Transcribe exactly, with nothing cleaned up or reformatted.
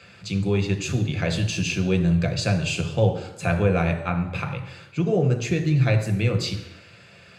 经过一些处理还是迟迟未能改善的时候，才会来安排。如果我们确定孩子没有其